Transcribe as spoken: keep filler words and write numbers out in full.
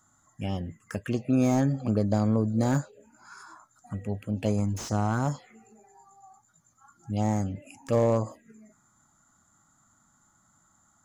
Yan, kaklik nyo yan, mag-download na. Napupunta yan sa yan, ito